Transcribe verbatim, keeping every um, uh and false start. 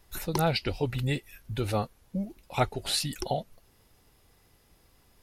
Le personnage de Robinet devint ou raccourci en